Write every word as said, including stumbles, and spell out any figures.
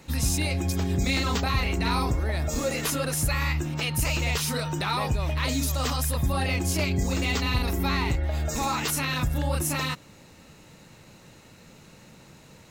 Good shit, man, I'm about it, dawg. Put it to the side and take that trip, dawg. I used to hustle for that check with that nine to five. Part time, full time.